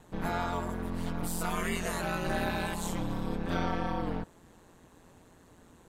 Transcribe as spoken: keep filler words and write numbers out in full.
I'm sorry that I let you down.